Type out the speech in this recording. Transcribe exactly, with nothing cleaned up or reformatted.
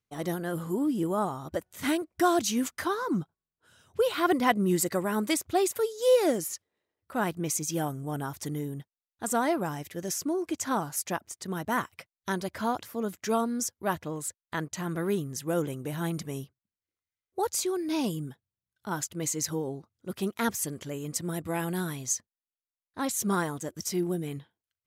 I don't know who you are, but thank God you've come. We haven't had music around this place for years, cried Missus Young one afternoon, as I arrived with a small guitar strapped to my back and a cart full of drums, rattles, and tambourines rolling behind me. What's your name? Asked Missus Hall, looking absently into my brown eyes. I smiled at the two women.